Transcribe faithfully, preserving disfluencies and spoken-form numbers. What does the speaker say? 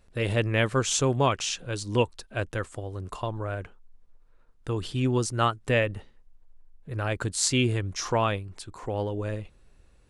They had never so much as looked at their fallen comrade, though he was not dead, and I could see him trying to crawl away.